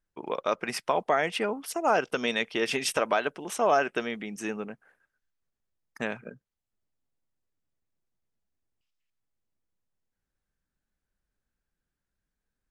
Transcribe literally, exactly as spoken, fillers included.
o- a principal parte é o salário também, né? Que a gente trabalha pelo salário também, bem dizendo, né? É.